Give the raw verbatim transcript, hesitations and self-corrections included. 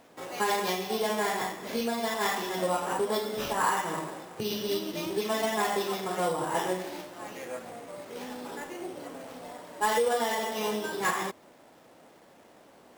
Kanya, hindi lang na, hindi man lang natin nagawa. Katulad sa ano, P P P, hindi man lang natin yung magawa. Ano, bali wala lang yung inaan.